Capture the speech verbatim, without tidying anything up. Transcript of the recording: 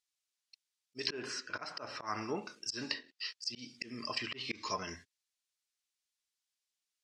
Mittels Rasterfahndung sind sie ihm auf die Schliche gekommen.